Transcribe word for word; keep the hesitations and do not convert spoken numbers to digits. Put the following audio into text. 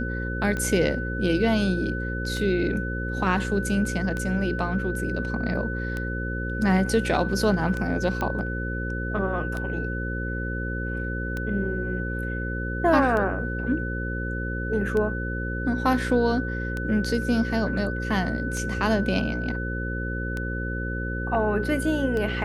而且也愿意去花出金钱和精力帮助自己的朋友，哎，就只要不做男朋友就好了。嗯，同意。嗯，那嗯，你说，嗯，话说，你最近还有没有看其他的电影呀？哦，最近还